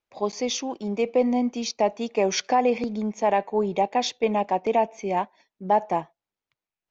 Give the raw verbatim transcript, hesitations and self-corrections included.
Prozesu independentistatik euskal herrigintzarako irakaspenak ateratzea bata.